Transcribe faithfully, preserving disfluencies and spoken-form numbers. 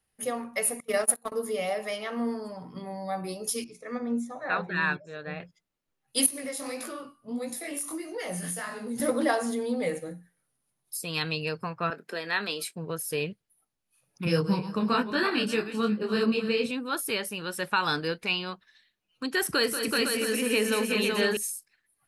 que essa criança, quando vier, venha num, num ambiente extremamente saudável. Saudável, né? Isso me deixa muito, muito feliz comigo mesma, sabe? Muito orgulhosa de mim mesma. Sim, amiga, eu concordo plenamente com você. Eu concordo plenamente. Eu, eu, eu me vejo em você, assim, você falando. Eu tenho muitas coisas, coisas resolvidas